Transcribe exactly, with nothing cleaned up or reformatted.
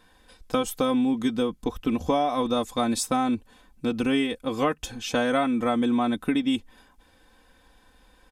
تاسو ته موږ د پښتونخوا او د افغانستان د درې غټ شاعران را ملمانه کړي دي.